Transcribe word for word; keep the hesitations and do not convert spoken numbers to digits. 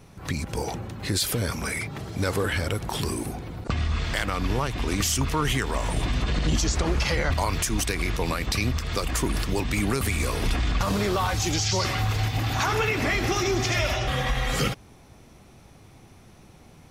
People, his family, never had a clue. An unlikely superhero. You just don't care. On Tuesday, April nineteenth, the truth will be revealed. How many lives you destroyed? How many people you killed?